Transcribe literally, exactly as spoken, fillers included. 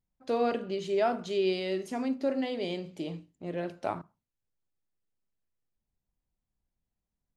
quattordici, oggi siamo intorno ai venti in realtà.